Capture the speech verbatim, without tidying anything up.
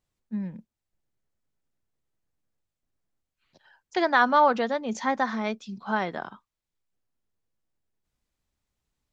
嗯，这个难吗？我觉得你猜的还挺快的。